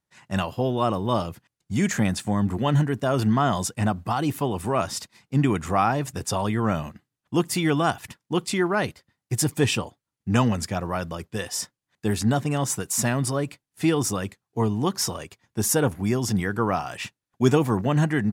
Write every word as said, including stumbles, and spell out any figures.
and a whole lot of love, you transformed one hundred thousand miles and a body full of rust into a drive that's all your own. Look to your left. Look to your right. It's official. No one's got a ride like this. There's nothing else that sounds like, feels like, or looks like the set of wheels in your garage. With over one hundred